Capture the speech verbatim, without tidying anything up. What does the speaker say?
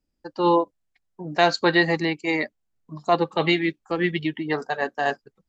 तो दस बजे से लेके उनका तो कभी भी कभी भी ड्यूटी चलता रहता है ऐसे तो।